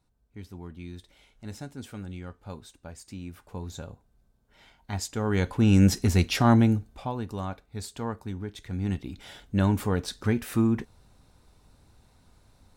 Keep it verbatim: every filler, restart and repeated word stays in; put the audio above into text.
Here's the word used in a sentence from the New York Post by Steve Quozo. Astoria, Queens is a charming, polyglot, historically rich community known for its great food